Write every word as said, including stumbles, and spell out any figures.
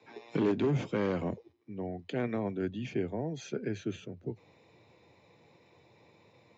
Les deux frères n'ont qu'un an de différence et se sont pourtant